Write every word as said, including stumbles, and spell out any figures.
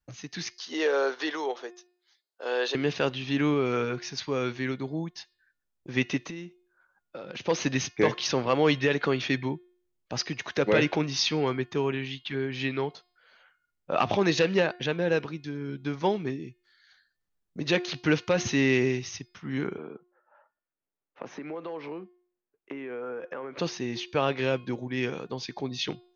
C'est tout ce qui est euh, vélo en fait. Euh, j'aime bien faire du vélo, euh, que ce soit vélo de route, V T T. Euh, je pense que c'est des sports Ok. qui sont vraiment idéaux quand il fait beau. Parce que du coup, t'as pas les Ouais. conditions euh, météorologiques euh, gênantes. Euh, après, on n'est jamais à, jamais à l'abri de, de vent, mais, mais déjà qu'il pleuve pas, c'est c'est plus, euh, enfin, c'est moins dangereux. Et, euh, et en même temps, c'est super agréable de rouler euh, dans ces conditions.